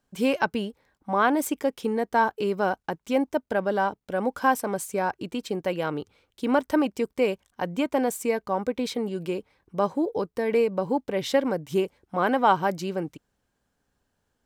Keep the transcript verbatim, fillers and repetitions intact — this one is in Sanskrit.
ध्ये अपि मानसिकखिन्नता एव अत्यन्तप्रबला प्रमुखा समस्या इति चिन्तयामि किमर्थम् इत्युक्ते अद्यतनस्य काम्पिटेशन् युगे बहु ओत्तडे बहु प्रेशर् मध्ये मानवाः जीवन्ति